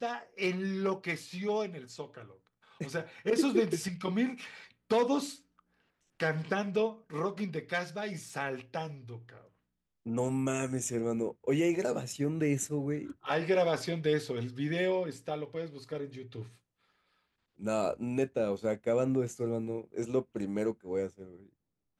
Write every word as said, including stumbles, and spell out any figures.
neta enloqueció en el Zócalo. O sea, esos veinticinco mil, todos cantando Rockin' the Casbah y saltando, cabrón. No mames, hermano. Oye, ¿hay grabación de eso, güey? Hay grabación de eso. El video está, lo puedes buscar en YouTube. No, neta, o sea, acabando esto, hermano, es lo primero que voy a hacer, güey.